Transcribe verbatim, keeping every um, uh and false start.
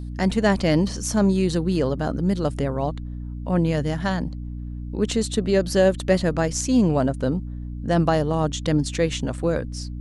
and to that end some use a wheel about the middle of their rod, or near their hand, which is to be observed better by seeing one of them than by a large demonstration of words.